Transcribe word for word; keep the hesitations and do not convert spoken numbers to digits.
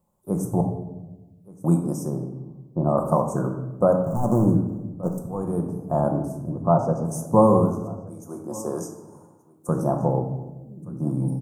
exploit weaknesses in our culture, but having exploited and, in the process, exposed these weaknesses, for example, the